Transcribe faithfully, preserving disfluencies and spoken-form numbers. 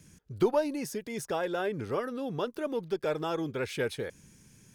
દુબઈની city skyline રણનું મંત્રમુગ્ધ કરનારું દૃશ્ય છે.